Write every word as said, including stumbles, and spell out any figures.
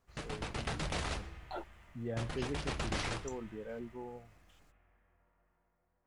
Y antes de que Turquía se volviera algo